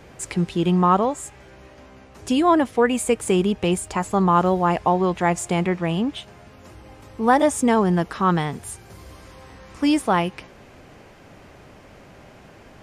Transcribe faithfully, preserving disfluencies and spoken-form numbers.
Competing models? Do you own a forty-six eighty-based Tesla Model Y all-wheel drive standard range? Let us know in the comments. Please like,